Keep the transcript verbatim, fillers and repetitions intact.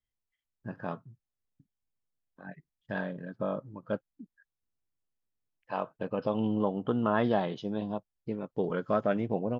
นะครับใช่ใช่แล้วก็มันก็ครับแล้วก็ต้องลงต้นไม้ใหญ่ใช่ไหมครับที่มาปลูกแล้วก็ตอนนี้ผมก็ต้อง